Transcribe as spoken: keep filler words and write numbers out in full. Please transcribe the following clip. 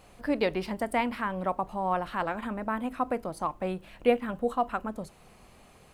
คือเดี๋ยวดิฉันจะแจ้งทางรปภ.แล้วค่ะแล้วก็ทางแม่บ้านให้เข้าไปตรวจสอบไปเรียกทางผู้เข้าพักมาตรวจสอบ